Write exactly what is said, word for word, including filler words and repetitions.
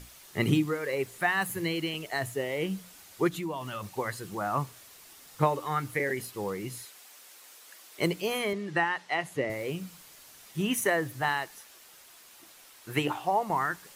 And he wrote a fascinating essay, which you all know, of course, as well, called On Fairy Stories. And in that essay, he says that the hallmark